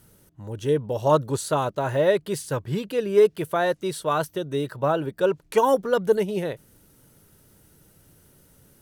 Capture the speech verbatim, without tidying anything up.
मुझे बहुत गुस्सा आता है कि सभी के लिए किफ़ायती स्वास्थ्य देखभाल विकल्प क्यों उपलब्ध नहीं हैं।